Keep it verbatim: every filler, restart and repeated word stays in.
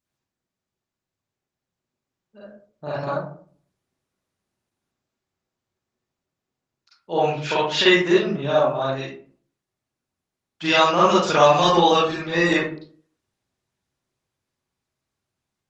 Aha. Oğlum çok şey değil mi ya? Hani bir yandan da travma da olabilmeyi